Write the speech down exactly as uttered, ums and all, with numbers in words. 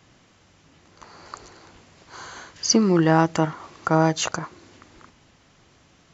симулятор качка